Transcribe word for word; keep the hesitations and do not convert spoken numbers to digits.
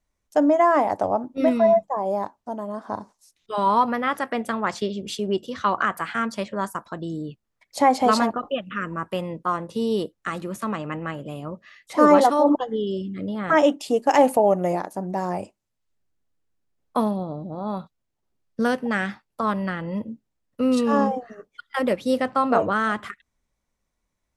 จำไม่ได้อะแต่ว่าอืมไม่ค่อยได้ใช้อะตอนนั้นนะคะอ๋อมันน่าจะเป็นจังหวะชีชีวิตที่เขาอาจจะห้ามใช้โทรศัพท์พอดีใช่ใช่ใช่แล้วมันก็เปลี่ยนผ่านมาเป็นตอนที่อายุสมัยมันใหม่แล้วถืใช่อว่าแล้วก็มาโชคดีนะเนี่ยมาอีกทีก็ iPhone เลยอะจำได้อ๋อเลิศนะตอนนั้นอืมใช่แล้วเดี๋ยวพี่ก็ต้องแบบว่า